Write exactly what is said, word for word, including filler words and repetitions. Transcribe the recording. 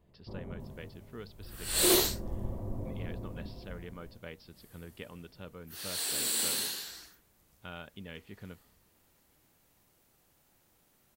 to stay motivated through a specific game. You know, it's not necessarily a motivator to kind of get on the turbo in the first place, but uh, you know, if you're kind of